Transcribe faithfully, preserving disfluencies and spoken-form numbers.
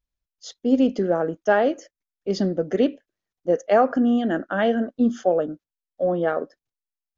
Spiritualiteit is in begryp dêr't elkenien in eigen ynfulling oanjout.